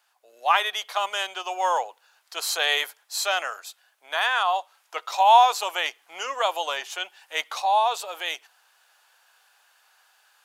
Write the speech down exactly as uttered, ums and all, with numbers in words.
Why did he come into the world? To save sinners. Now, the cause of a new revelation, a cause of a